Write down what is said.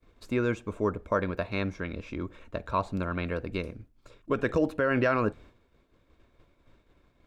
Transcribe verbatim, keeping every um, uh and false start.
Steelers before departing with a hamstring issue that cost him the remainder of the game. With the Colts bearing down on the